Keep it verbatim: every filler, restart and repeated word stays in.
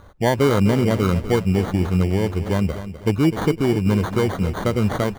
While there are many other important issues in the world's agenda, the Greek Cypriot administration of southern Cyprus